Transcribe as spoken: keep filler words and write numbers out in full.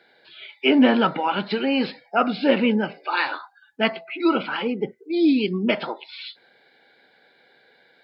In their laboratories, observing the fire that purified the metals.